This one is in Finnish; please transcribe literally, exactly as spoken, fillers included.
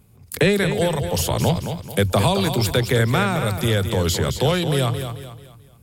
Eilen Orpo sanoi, että hallitus tekee määrätietoisia toimia,